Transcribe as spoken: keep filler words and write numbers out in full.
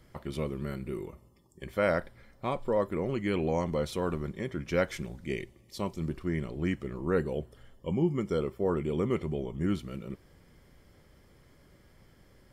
as other men do. In fact, Hop Frog could only get along by sort of an interjectional gait, something between a leap and a wriggle, a movement that afforded illimitable amusement and